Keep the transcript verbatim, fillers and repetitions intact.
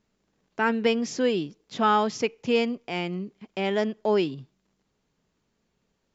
Tan Beng Swee Chau Sik Ting and Alan Oei